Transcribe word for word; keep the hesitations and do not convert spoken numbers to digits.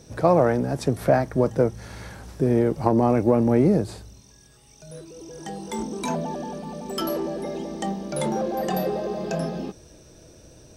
color, and that's in fact what the, the harmonic runway is.